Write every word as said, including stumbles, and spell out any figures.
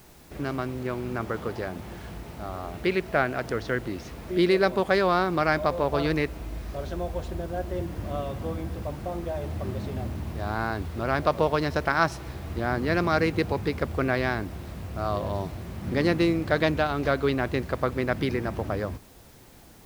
Naman yung number ko dyan. Uh, Philip Tan at your service. Pili lang po kayo ha. Marami pa po ako unit. Para sa mga customer natin, uh, going to Pampanga and Pangasinan. Yan. Marami pa po ako yan sa taas. Yan. Yan ang mga ready po. Pick up ko na yan. Uh, yes. Oo. Ganyan din kaganda ang gagawin natin kapag may napili na po kayo.